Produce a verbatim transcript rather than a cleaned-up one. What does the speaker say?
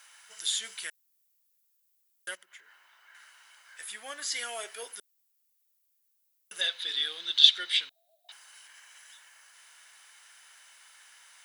the suitcase temperature. If you want to see how I built the, that video in the description.